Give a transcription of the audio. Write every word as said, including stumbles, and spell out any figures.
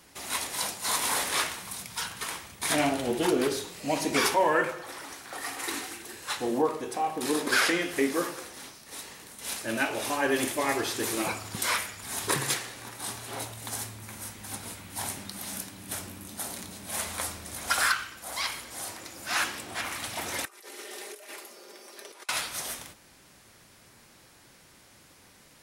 Now what we'll do is, once it gets hard, we'll work the top with a little bit of sandpaper, and that will hide any fibers sticking out.